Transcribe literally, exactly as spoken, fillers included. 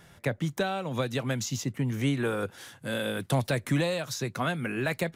capitale, on va dire, même si c'est une ville euh, tentaculaire, c'est quand même la capitale.